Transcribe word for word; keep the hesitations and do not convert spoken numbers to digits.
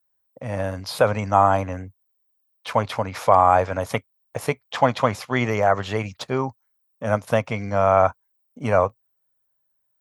and seventy-nine in twenty twenty-five, and I think I think twenty twenty-three they averaged eighty-two, and I'm thinking, uh, you know,